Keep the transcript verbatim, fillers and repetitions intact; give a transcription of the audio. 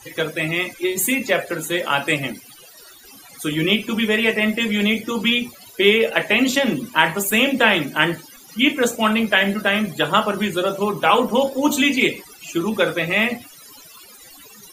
करते हैं, इसी चैप्टर से आते हैं। So you need to be very attentive, you need to be pay attention at the same time and keep responding time to time. जहां पर भी जरूरत हो, डाउट हो, पूछ लीजिए। शुरू करते हैं